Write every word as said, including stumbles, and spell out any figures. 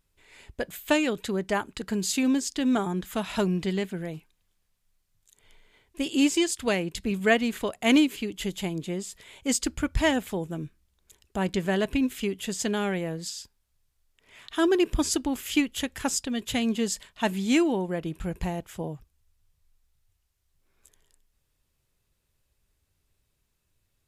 but failed to adapt to consumers' demand for home delivery. The easiest way to be ready for any future changes is to prepare for them by developing future scenarios. How many possible future customer changes have you already prepared for?